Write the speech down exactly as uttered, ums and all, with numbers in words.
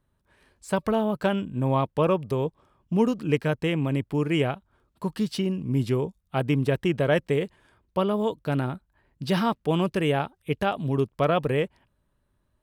ᱥᱟᱯᱲᱟᱣ ᱟᱠᱟᱱ ᱱᱚᱣᱟ ᱯᱚᱨᱚᱵᱽ ᱫᱚ ᱢᱩᱬᱩᱫ ᱞᱮᱠᱟᱛᱮ ᱢᱚᱱᱤᱯᱩᱨ ᱨᱮᱭᱟᱜ ᱠᱩᱠᱤᱼᱪᱤᱱ-ᱢᱤᱡᱳ ᱟᱹᱫᱤᱢ ᱡᱟᱹᱛᱤ ᱫᱟᱨᱟᱭᱛᱮ ᱯᱟᱞᱟᱣᱚᱜ ᱠᱟᱱᱟ, ᱡᱟᱦᱟᱸ ᱯᱚᱱᱚᱛ ᱨᱮᱭᱟᱜ ᱮᱴᱟᱜ ᱢᱩᱲᱩᱫ ᱯᱟᱨᱟᱵᱽ ᱨᱮ